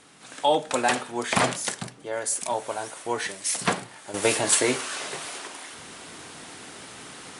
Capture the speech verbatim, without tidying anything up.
all blank versions. Here's all blank versions, and we can see